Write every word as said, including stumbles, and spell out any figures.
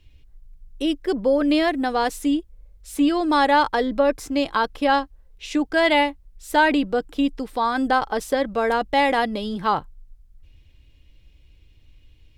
इक बोनेयर नवासी, Siomara Albertus ने आखेआ, शुकर ऐ साढ़ी बक्खी तूफान दा असर बड़ा भैड़ा नेईं हा।